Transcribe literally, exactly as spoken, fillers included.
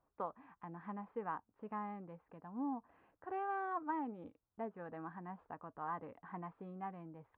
とあの話は違うんですけども、これは前にラジオでも話したことある話になるんです